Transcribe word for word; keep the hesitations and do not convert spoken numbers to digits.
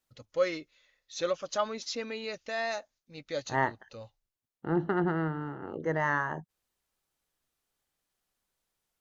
Poi se lo facciamo insieme io e te, mi piace Eh. tutto. Grazie.